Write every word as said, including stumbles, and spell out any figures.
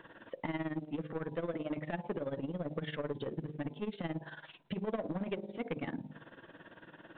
and the affordability and accessibility, like with shortages of this medication, people don't want to get sick again.